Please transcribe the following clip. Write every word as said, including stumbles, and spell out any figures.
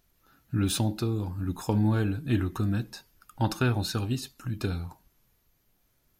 Le Centaure, le Cromwell et le Comet entrèrent en service plus tard.